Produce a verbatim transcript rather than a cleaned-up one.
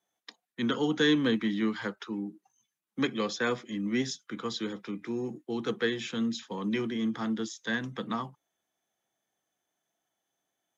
in the old day, maybe you have to make yourself invest because you have to do older patients for newly implanted stent. But now